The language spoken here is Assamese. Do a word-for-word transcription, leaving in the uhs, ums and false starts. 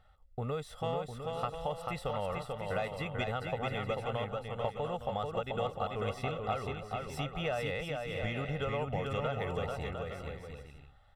ঊনৈছশ সাতষষ্ঠি চনৰ ৰাজ্যিক বিধানসভা নিৰ্বাচনত সকলো সমাজবাদী দল আঁতৰিছিল আৰু চি পি আইয়ে বিৰোধী দলৰ মৰ্যাদা হেৰুৱাইছিল।